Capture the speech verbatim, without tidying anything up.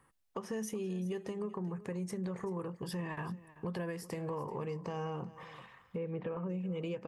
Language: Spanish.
O sea, si yo tengo como experiencia en dos rubros, o sea, otra vez tengo orientada eh, mi trabajo de ingeniería